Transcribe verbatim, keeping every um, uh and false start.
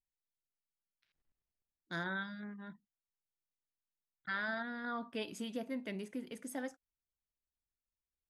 Ah, ah, ok. Sí, ya te entendí. Es que, es que sabes.